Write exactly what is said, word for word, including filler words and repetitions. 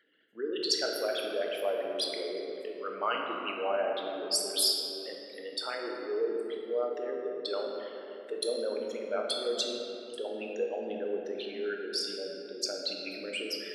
really just kind of flashed me back five years ago. It, it reminded me why I do this. There's an, an entire world of people out there that don't that don't know anything about T R T, don't only, that only know what they hear, see on, on T V commercials.